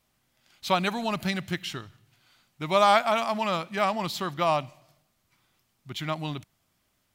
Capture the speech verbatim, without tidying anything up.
So I never want to paint a picture that, but I, I, I want to, yeah, I want to serve God, but you're not willing to.